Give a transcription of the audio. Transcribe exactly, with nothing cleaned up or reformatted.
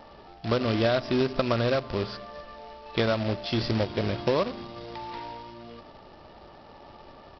Bueno, ya así de esta manera pues queda muchísimo que mejor.